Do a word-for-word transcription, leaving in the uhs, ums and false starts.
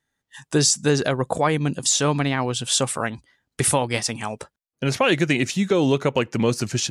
There's there's a requirement of so many hours of suffering before getting help. And it's probably a good thing if you go look up like the most efficient